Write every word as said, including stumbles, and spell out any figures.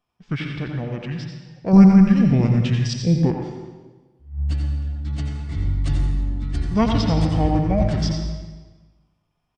efficient technologies, or in renewable energies, or both. That is how the carbon markets